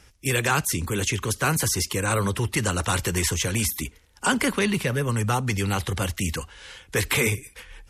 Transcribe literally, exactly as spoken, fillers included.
I ragazzi in quella circostanza si schierarono tutti dalla parte dei socialisti, anche quelli che avevano i babbi di un altro partito, perché